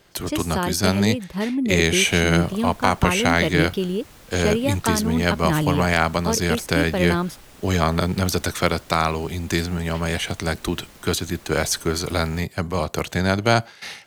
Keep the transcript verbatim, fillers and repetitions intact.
tudnak üzenni, és a pápaság intézménye ebben a formájában azért egy olyan nemzetek felett álló intézmény, amely esetleg tud közvetítő eszköz lenni ebbe a történetbe.